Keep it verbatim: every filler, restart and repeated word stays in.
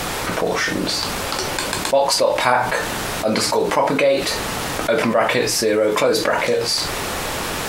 proportions. Box.pack underscore propagate, open brackets, zero, close brackets.